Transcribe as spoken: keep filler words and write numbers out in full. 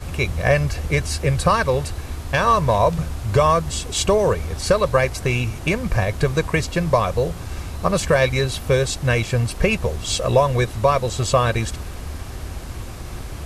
And it's entitled Our Mob, God's Story. It celebrates the impact of the Christian Bible on Australia's First Nations peoples, along with Bible Society's